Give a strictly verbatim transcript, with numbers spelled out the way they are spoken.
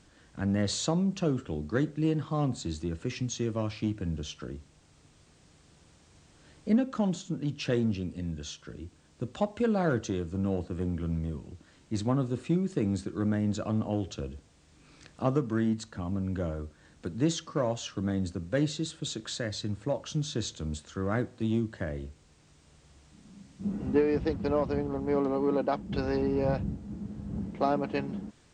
and their sum total greatly enhances the efficiency of our sheep industry. In a constantly changing industry, the popularity of the North of England mule is one of the few things that remains unaltered. Other breeds come and go, but this cross remains the basis for success in flocks and systems throughout the U K. Do you think the North of England mule will adapt to the uh, climate in